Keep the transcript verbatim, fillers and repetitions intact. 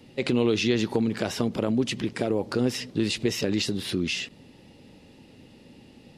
Tecnologias de comunicação para multiplicar o alcance dos especialistas do SUS.